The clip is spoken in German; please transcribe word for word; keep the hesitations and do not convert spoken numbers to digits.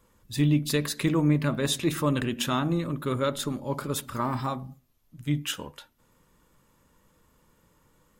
Sie liegt sechs Kilometer westlich von Říčany und gehört zum Okres Praha-východ.